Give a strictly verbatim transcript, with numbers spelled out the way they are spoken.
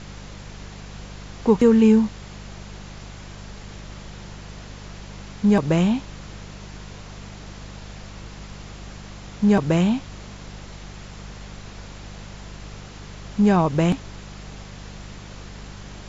Cuộc phiêu lưu. Nhỏ bé. Nhỏ bé. Nhỏ bé.